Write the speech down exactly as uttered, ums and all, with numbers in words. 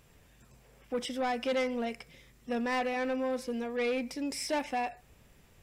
which is why getting like the mad animals and the raids and stuff at